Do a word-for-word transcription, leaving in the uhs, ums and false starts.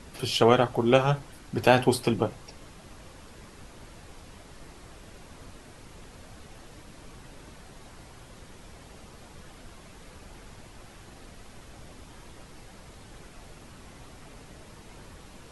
في الشوارع كلها بتاعت وسط البلد.